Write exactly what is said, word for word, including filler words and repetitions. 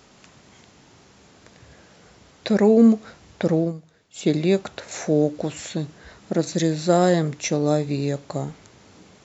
трум-трум селект фокусы разрезаем человека